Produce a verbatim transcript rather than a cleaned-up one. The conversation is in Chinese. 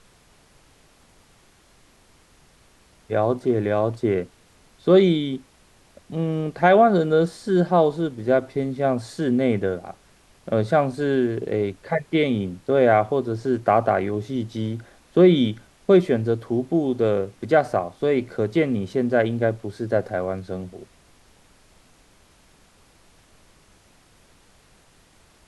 了解了解，所以，嗯，台湾人的嗜好是比较偏向室内的啦，呃，像是诶看电影，对啊，或者是打打游戏机，所以会选择徒步的比较少，所以可见你现在应该不是在台湾生活。